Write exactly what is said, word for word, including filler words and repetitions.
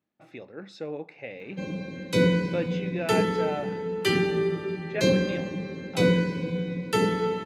fielder, so okay. But you got uh, Jeff McNeil out there.